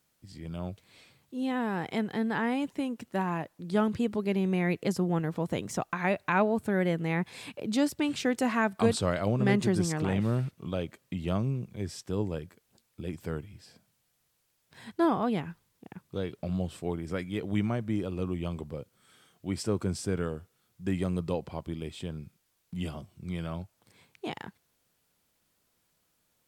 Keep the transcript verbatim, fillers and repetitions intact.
you know? Yeah, and, and I think that young people getting married is a wonderful thing. So I, I will throw it in there. Just make sure to have good mentors in your life. I'm sorry, I want to make a disclaimer. Like, young is still like late thirties. No, oh yeah, yeah. Like almost forties. Like, yeah, we might be a little younger, but we still consider the young adult population young, you know? Yeah.